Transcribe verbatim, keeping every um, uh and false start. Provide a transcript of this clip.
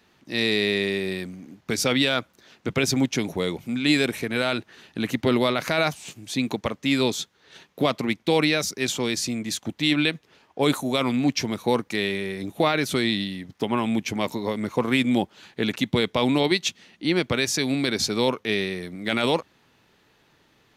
eh, pues había, me parece, mucho en juego. Líder general, el equipo del Guadalajara, cinco partidos, cuatro victorias, eso es indiscutible. Hoy jugaron mucho mejor que en Juárez, hoy tomaron mucho mejor ritmo el equipo de Paunovic y me parece un merecedor eh, ganador.